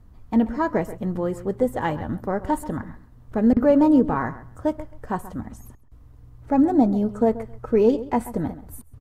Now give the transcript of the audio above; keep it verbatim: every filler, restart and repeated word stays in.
and a progress invoice with this item for a customer. From the gray menu bar, click Customers. From the menu, click Create Estimates.